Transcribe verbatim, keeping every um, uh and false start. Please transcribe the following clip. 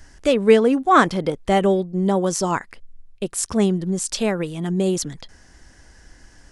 "They really wanted it, that old Noah's Ark!" exclaimed Miss Terry in amazement.